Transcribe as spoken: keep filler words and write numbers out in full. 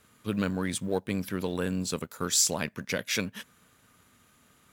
memories warping through the lens of a cursed slide projection.